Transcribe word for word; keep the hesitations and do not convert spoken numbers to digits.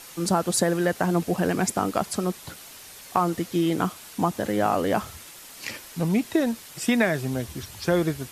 on saatu selville, että hän on puhelimestaan katsonut anti-Kiina-materiaalia. No miten sinä esimerkiksi, kun sä yrität